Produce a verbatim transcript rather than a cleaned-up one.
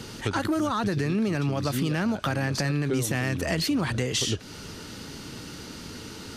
أكبر عدد من الموظفين مقارنة بسنة ألفين وأحد عشر.